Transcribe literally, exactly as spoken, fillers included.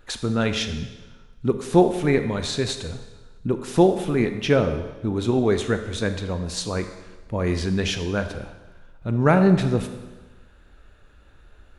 Explanation: look thoughtfully at my sister, look thoughtfully at Joe, who was always represented on the slate by his initial letter, and ran into the